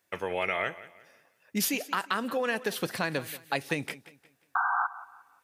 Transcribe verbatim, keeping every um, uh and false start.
Number one are? You see, I, I'm going at this with kind of, I think,